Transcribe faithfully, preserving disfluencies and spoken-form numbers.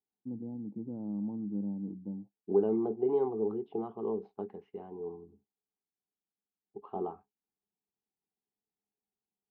يعمل يعني كده منظر يعني قدامه. ولمّا الدنيا ما ضبطتش معاه خلاص فكس يعني و وخلع.